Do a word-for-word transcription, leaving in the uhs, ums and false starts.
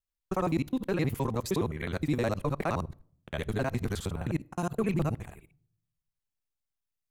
Di tutte le informazioni relative alla tua account e a quella di personali a quel